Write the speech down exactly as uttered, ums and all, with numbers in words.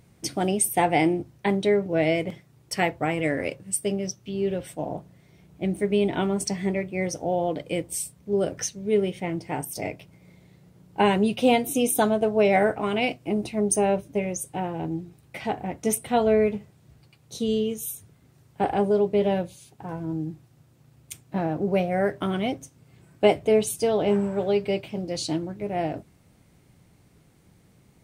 twenty-seven Underwood typewriter. This thing is beautiful. And for being almost one hundred years old, it looks really fantastic. Um, you can see some of the wear on it in terms of there's um, uh, discolored keys, a, a little bit of um, uh, wear on it, but they're still in really good condition. We're going to